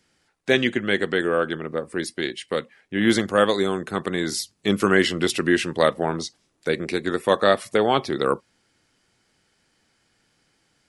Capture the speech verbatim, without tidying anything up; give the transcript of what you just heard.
then you could make a bigger argument about free speech. But you're using privately owned companies' information distribution platforms. They can kick you the fuck off if they want to. There are